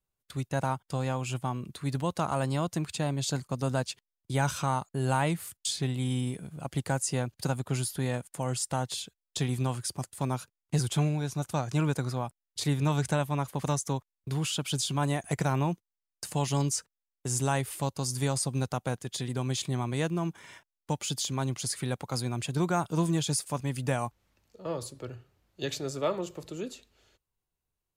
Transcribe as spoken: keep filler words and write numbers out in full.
Twittera, to ja używam Tweetbota, ale nie o tym chciałem jeszcze tylko dodać Yaha Live, czyli aplikację, która wykorzystuje Force Touch, czyli w nowych smartfonach. Jezu, czemu jest na twarzach? Nie lubię tego słowa. Czyli w nowych telefonach po prostu dłuższe przytrzymanie ekranu, tworząc z live photos dwie osobne tapety, czyli domyślnie mamy jedną, po przytrzymaniu przez chwilę pokazuje nam się druga, również jest w formie wideo. O, super. Jak się nazywa? Możesz powtórzyć?